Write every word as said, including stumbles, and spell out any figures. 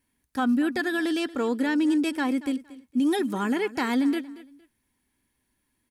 കമ്പ്യൂട്ടറുകളിലെ പ്രോഗ്രാമിംഗിന്റെ കാര്യത്തിൽ നിങ്ങൾ വളരെ ടാലന്റഡ്